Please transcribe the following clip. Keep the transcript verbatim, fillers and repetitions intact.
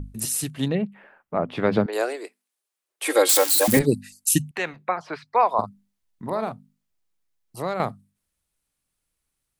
discipliné, bah, tu vas jamais y arriver. Tu vas jamais y arriver. Si tu aimes pas ce sport, voilà, voilà.